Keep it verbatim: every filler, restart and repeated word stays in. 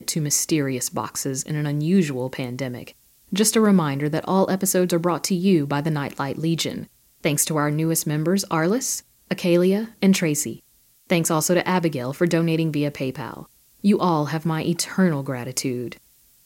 to mysterious boxes in an unusual pandemic. Just a reminder that all episodes are brought to you by the Nightlight Legion. Thanks to our newest members, Arliss, Acalia, and Tracy. Thanks also to Abigail for donating via PayPal. You all have my eternal gratitude.